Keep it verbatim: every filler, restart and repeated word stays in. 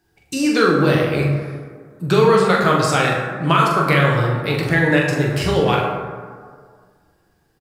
Either way, Go Rosen dot com decided miles per gallon and comparing that to the kilowatt